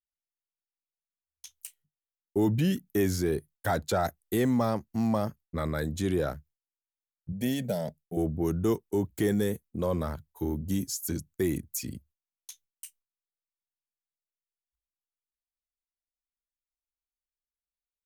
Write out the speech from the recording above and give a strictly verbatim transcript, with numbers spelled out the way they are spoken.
Obi eze kacha ịma mma na Naịjirịa dị n'obodo Okene nọ na Kogi steeti.